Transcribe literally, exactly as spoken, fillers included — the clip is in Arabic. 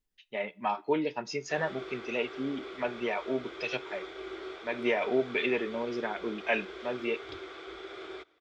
يعني مع كل خمسين سنة ممكن تلاقي فيه مجدي يعقوب اكتشف حاجة، مجدي يعقوب قدر إن هو يزرع القلب، مجدي